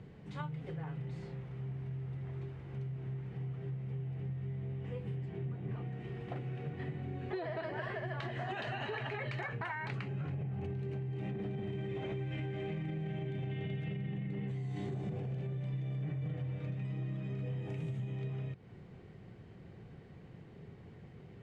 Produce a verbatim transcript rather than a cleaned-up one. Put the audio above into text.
talking about Clift Montgomery.